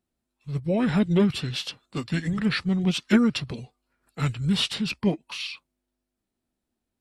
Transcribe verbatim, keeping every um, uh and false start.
The boy had noticed that the Englishman was irritable and missed his books.